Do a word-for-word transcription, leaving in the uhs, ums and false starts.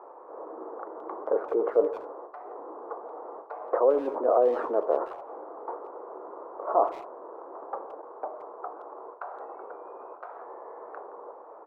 Das geht schon toll mit nur allen Schnapper. Ha!